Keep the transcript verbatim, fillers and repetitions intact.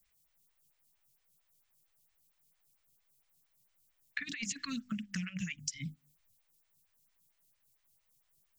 그래도 있을 거 그룹 나름 다 있지.